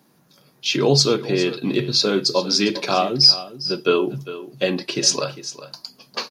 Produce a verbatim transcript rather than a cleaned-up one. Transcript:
She also appeared in episodes of Z-Cars, The Bill, and Kessler.